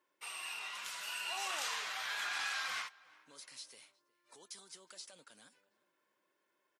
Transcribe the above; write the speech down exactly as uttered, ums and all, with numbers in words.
もしかして紅茶を浄化したのかな？